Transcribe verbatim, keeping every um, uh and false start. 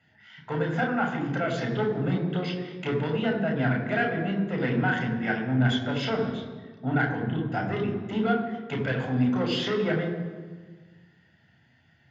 Comenzaron a filtrarse documentos que podían dañar gravemente la imagen de algunas personas, una conducta delictiva que perjudicó seriamente